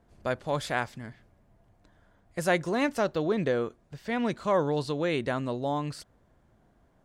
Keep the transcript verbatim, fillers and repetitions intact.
by Paul Schaffner. As I glance out the window, the family car rolls away down the long